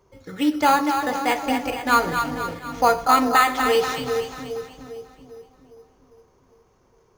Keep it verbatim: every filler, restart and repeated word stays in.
Retard processing technology for combat racing.